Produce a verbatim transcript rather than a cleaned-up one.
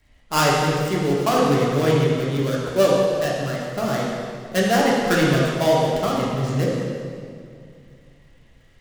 I think you will hardly annoy me when you are close at my side, and that is pretty much all the time, isn't it?